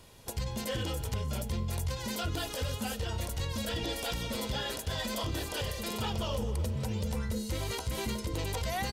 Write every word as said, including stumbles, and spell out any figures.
Quiero que me saque, salta que desaya, ven y está con tu gente, ¿dónde estés? ¡Vamos!